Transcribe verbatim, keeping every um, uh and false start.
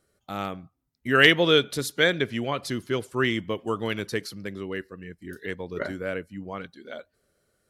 Um, you're able to to spend if you want to, feel free, but we're going to take some things away from you if you're able to right. do that, if you want to do that.